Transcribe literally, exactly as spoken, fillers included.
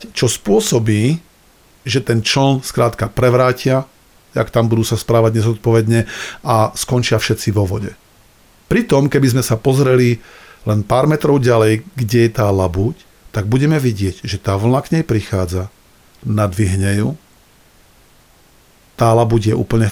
čo spôsobí, že ten čln skrátka prevrátia, jak tam budú sa správať nezodpovedne a skončia všetci vo vode. Pritom, keby sme sa pozreli len pár metrov ďalej, kde je tá labuť, tak budeme vidieť, že tá vlna k nej prichádza, nadvihne ju, tá labuť je úplne